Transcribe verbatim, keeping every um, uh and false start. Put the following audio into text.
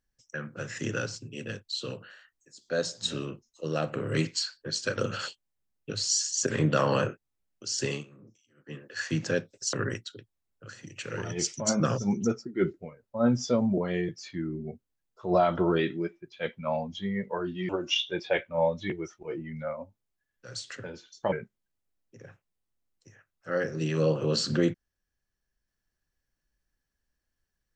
empathy that's needed. So it's best to collaborate instead of just sitting down and saying you've been defeated. Collaborate with the future. Right. It's, Find it's some, that's a good point. Find some way to collaborate with the technology, or you leverage the technology with what you know. That's true. That's probably yeah. Yeah. All right, Lee. Well, it was great.